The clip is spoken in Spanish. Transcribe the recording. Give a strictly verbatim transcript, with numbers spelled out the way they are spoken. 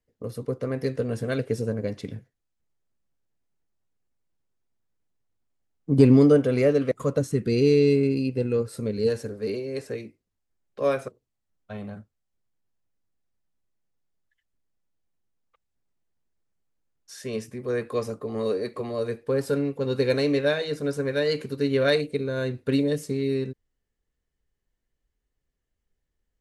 los supuestamente internacionales que se hacen acá en Chile. Y el mundo en realidad del B J C P y de los sommeliers de cerveza y toda esa vaina. Sí, ese tipo de cosas, como, eh, como después son cuando te ganáis medallas, son esas medallas que tú te lleváis, que las imprimes y